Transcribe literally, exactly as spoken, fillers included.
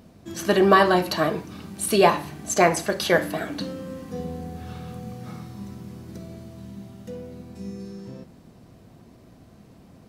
so that in my lifetime, C F stands for Cure Found.